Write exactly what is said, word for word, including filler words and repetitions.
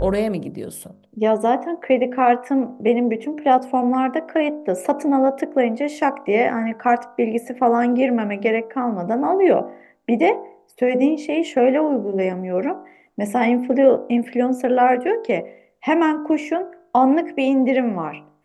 Oraya mı gidiyorsun? Ya zaten kredi kartım benim bütün platformlarda kayıtlı. Satın ala tıklayınca şak diye hani kart bilgisi falan girmeme gerek kalmadan alıyor. Bir de söylediğin şeyi şöyle uygulayamıyorum. Mesela influ- influencerlar diyor ki hemen koşun, anlık bir indirim var.